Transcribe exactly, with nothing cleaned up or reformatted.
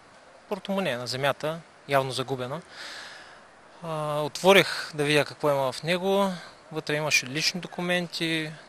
портмоне на земята, явно загубено. Отворих да видя какво има в него. Вътре имаше лични документи,